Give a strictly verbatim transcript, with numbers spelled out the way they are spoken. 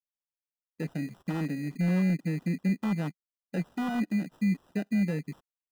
This understanding is more important than ever, as shown in its second dosage.